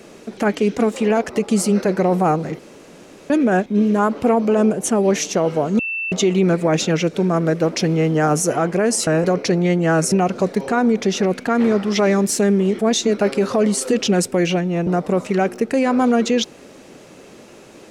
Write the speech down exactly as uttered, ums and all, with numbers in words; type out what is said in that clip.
takiej profilaktyki zintegrowanej. Patrzymy na problem całościowo. Dzielimy właśnie, że tu mamy do czynienia z agresją, do czynienia z narkotykami czy środkami odurzającymi. Właśnie takie holistyczne spojrzenie na profilaktykę. Ja mam nadzieję, że